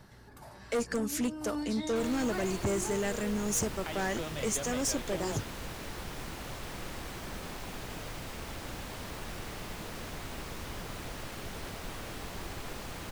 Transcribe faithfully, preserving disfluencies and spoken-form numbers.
El conflicto en torno a la validez de la renuncia papal estaba superado.